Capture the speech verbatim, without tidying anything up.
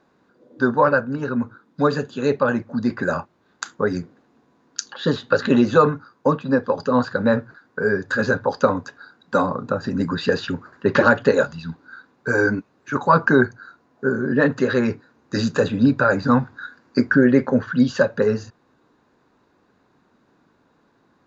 de voir l'avenir moins attiré par les coups d'éclat. Voyez, c'est parce que les hommes ont une importance quand même euh, très importante dans, dans ces négociations, les caractères, disons. Euh, je crois que euh, l'intérêt des États-Unis, par exemple, est que les conflits s'apaisent.